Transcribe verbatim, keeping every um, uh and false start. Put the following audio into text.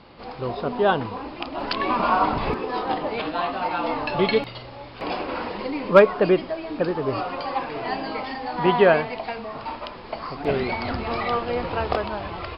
Close up yan. Video. Wait, tabit. Tabit, tabit. Video ah. Okay. Okay yung tripod na.